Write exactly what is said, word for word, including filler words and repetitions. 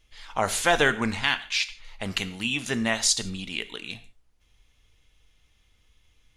are feathered when hatched and can leave the nest immediately.